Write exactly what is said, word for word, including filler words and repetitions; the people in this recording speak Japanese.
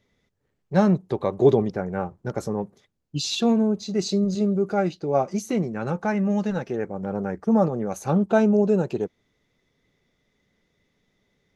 なんとかごどみたいな、なんかその、一生のうちで信心深い人は、伊勢にななかい詣でなければならない、熊野にはさんかい詣でなければ